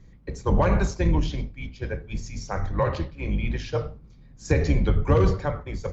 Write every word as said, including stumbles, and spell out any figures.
It's the one distinguishing feature that we see psychologically in leadership, setting the growth companies apart.